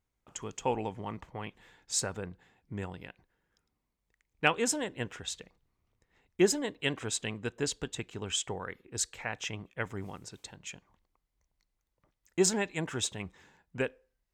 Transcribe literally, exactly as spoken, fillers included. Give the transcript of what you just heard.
to a total of one point seven million. Now, isn't it interesting? Isn't it interesting that this particular story is catching everyone's attention? Isn't it interesting that